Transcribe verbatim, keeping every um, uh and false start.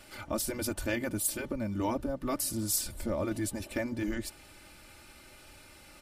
Außerdem ist er Träger des Silbernen Lorbeerblatts. Das ist für alle, die es nicht kennen, die höchste